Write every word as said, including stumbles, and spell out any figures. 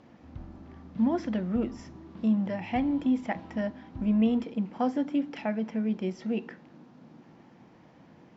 Most of the routes in the Handy sector remained in positive territory this week.